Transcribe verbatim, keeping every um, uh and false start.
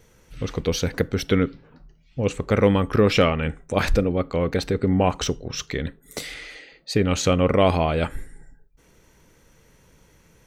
Olisiko tuossa ehkä pystynyt, olisi vaikka Romain Grosjeanin vaihtanut vaikka oikeasti jokin maksukuskiin, niin siinä olisi saanut rahaa ja